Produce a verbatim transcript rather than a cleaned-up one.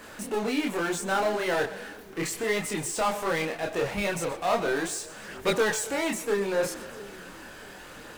Believers not only are experiencing suffering at the hands of others, but they're experiencing this